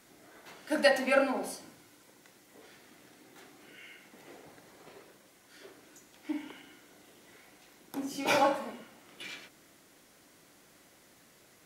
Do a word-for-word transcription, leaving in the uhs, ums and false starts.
когда ты вернулся. Чего ты?